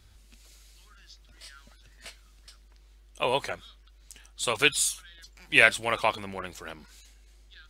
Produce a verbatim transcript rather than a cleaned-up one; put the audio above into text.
Oh, okay. So if it's, yeah, it's one o'clock in the morning for him.